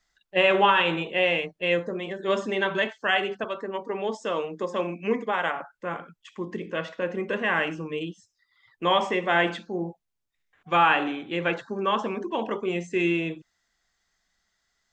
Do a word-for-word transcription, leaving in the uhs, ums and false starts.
É, Wine, é, é, eu também, eu assinei na Black Friday que tava tendo uma promoção, então saiu muito barato, tá? Tipo, trinta acho que tá trinta reais o mês. Nossa, e vai, tipo, vale. E vai, tipo, nossa, é muito bom pra conhecer